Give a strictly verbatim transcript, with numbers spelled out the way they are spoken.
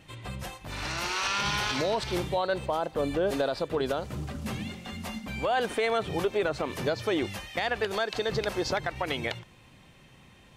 Most important part வந்து இந்த ரசப்பொடி தான். World famous Udupi rasam just for you. Carrot இது மாதிரி சின்ன சின்ன பீஸாக கட் பண்ணிங்க.